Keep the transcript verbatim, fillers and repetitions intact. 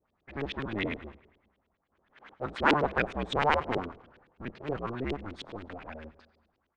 Ich möchte leben. Und zwar etwas machen mit ihrer Lebensunterhalt.